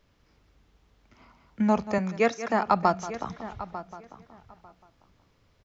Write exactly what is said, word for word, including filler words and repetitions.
нортенгерское аббатство